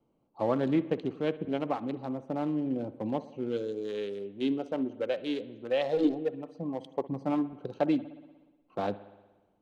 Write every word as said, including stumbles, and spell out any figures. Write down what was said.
هو أنا ليه التكييفات اللي أنا باعملها مثلًا في مصر آه، ليه مثلًا مش بالاقي مش بالاقيها هي، هي بنفس المواصفات مثلًا في الخليج؟ ف